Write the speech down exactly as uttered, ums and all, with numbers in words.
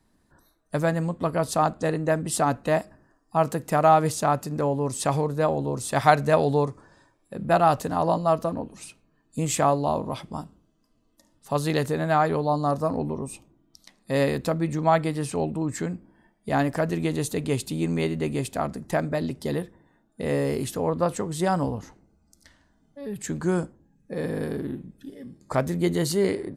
Efendim mutlaka saatlerinden bir saatte artık teravih saatinde olur, sahurda olur, seherde olur. Beraatini alanlardan oluruz. İnşallahurrahman. Faziletine nail olanlardan oluruz. Ee, tabii Cuma gecesi olduğu için yani Kadir gecesi de geçti, yirmi yedi de geçti artık tembellik gelir. Ee, işte orada çok ziyan olur. Ee, çünkü e, Kadir gecesi